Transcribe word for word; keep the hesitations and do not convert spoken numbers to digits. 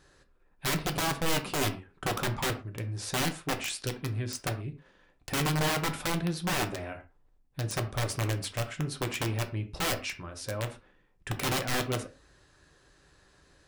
and he gave me a key to a compartment in the safe which stood in his study, telling me I would find his will there, and some personal instructions which he had me pledge myself to carry out with